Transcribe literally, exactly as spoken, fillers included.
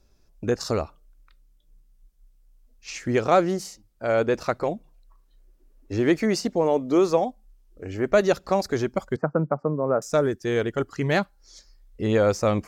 d'être là. Je suis ravi euh, d'être à Caen. J'ai vécu ici pendant deux ans. Je ne vais pas dire Caen, parce que j'ai peur que certaines personnes dans la salle étaient à l'école primaire. Et euh, ça va me